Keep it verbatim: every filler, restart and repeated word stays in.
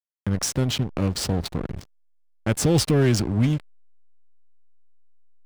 an extension of Soul Stories. At Soul Stories, we